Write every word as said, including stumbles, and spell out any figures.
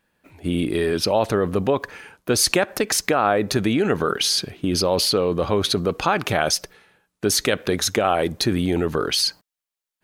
He is author of the book, The Skeptic's Guide to the Universe. He's also the host of the podcast, The Skeptic's Guide to the Universe.